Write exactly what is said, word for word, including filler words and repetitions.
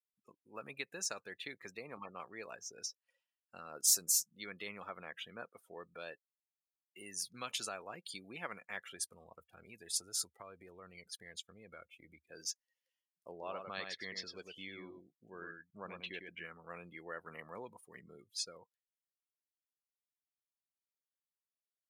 let me get this out there too, because Daniel might not realize this, uh, since you and Daniel haven't actually met before, but as much as I like you, we haven't actually spent a lot of time either, so this will probably be a learning experience for me about you, because a lot, a lot of, of my experiences, experiences with you were running into you at the gym or running into you wherever in Amarillo before you moved, so